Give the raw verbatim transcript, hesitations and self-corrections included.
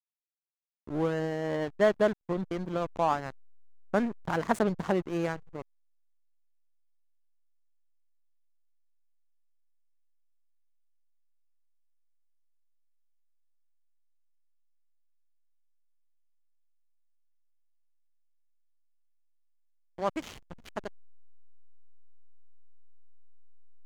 وده ده الفرونت اند اللي هو قاعه يعني. فانت على حسب انت حابب ايه يعني. هو مفيش مفيش حاجه